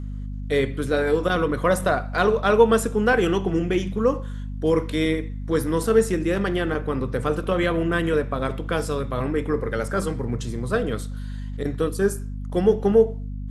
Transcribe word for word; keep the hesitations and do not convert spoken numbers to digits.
eh, pues la deuda a lo mejor hasta algo, algo más secundario, ¿no? Como un vehículo, porque pues no sabes si el día de mañana, cuando te falte todavía un año de pagar tu casa o de pagar un vehículo, porque las casas son por muchísimos años. Entonces, ¿cómo, cómo